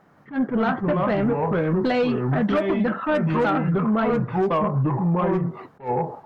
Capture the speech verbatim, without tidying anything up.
Turn to Last F M, play A Drop of the Heart Star by